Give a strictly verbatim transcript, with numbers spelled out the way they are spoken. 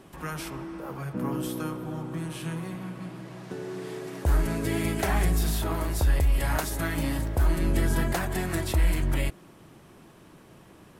Прошу, давай просто убежи. Там, где играется солнце ясное, там, где закаты ночей при...